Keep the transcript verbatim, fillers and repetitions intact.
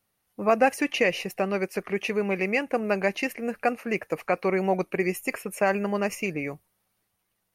Вода все чаще становится ключевым элементом многочисленных конфликтов, которые могут привести к социальному насилию.